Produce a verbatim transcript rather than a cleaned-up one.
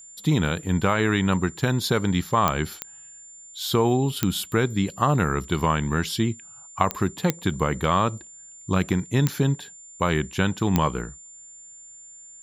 Stina, in diary number ten seventy-five, souls who spread the honor of divine mercy are protected by God like an infant by a gentle mother.